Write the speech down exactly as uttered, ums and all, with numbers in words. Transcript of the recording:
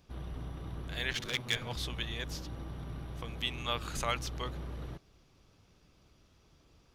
eine Strecke, auch so wie jetzt, von Wien nach Salzburg.